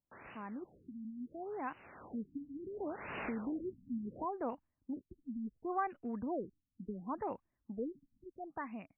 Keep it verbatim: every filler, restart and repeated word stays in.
Panik feeling saya ᱠᱩᱥᱤ ᱥᱤᱵᱤᱞ ᱢᱮᱥᱟᱞ ᱫᱚ ᱢᱤᱫᱴᱟᱝ ᱫᱤᱥᱟᱹᱣᱟᱱ ᱩᱰᱷᱟᱹᱣ ᱡᱟᱦᱟᱸ ᱫᱚ ᱵᱟᱹᱧ ᱴᱷᱤᱠᱟᱹᱱ ᱛᱟᱦᱮᱸ ᱾